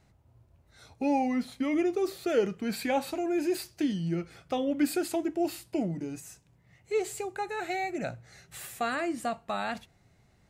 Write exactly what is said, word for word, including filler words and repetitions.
Oh, esse yoga não deu certo, esse ashram não existia, tá uma obsessão de posturas. Esse é o caga-regra, faz a parte...